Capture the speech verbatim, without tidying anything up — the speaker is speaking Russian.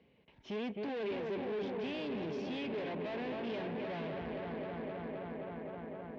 Территория заблуждений Северо-Боровенко.